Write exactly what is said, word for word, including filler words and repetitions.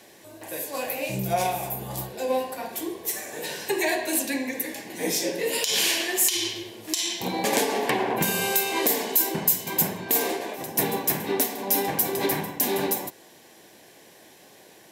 four eight እባካችሁ አታስደንግጡ እሺ